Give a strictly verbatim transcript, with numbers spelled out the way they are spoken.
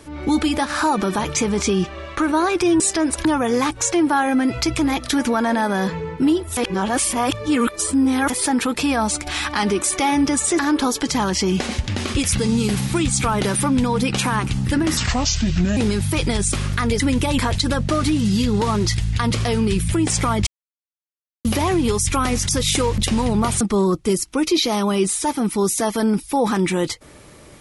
will be the hub of activity, providing students a relaxed environment to connect with one another. Meet the near central kiosk and extend assistance and hospitality. It's the new Freestrider from Nordic Track, the most trusted name in fitness, and is to engage cut to the body you want. And only Freestride. Vary your strides to short more muscle. Board this British Airways seven four seven four hundred.